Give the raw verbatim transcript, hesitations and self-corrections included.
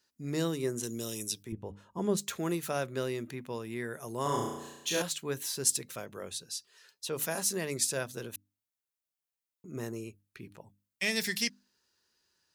millions and millions of people, almost twenty-five million people a year alone, just with cystic fibrosis. So fascinating stuff that affects many people. And if you're keeping